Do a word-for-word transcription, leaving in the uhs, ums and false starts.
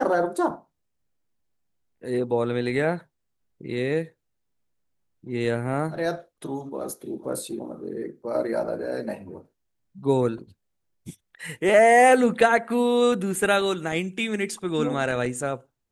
कर रहा है, रुक जा। ये बॉल मिल गया। ये ये यहाँ। अरे यार, थ्रू पास थ्रू पास चाहिए मुझे, एक बार याद आ जाए, नहीं वो। गोल। ये लुकाकू दूसरा गोल, नाइन्टी मिनट्स पे गोल मारा है भाई साहब।